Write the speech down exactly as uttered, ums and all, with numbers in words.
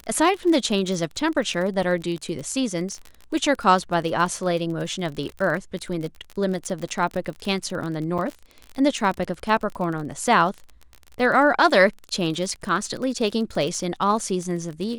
Aside from the changes of temperature that are due to the seasons, which are caused by the oscillating motion of the Earth between the limits of the Tropic of Cancer on the north and the Tropic of Capricorn on the south, there are other changes constantly taking place in all seasons of the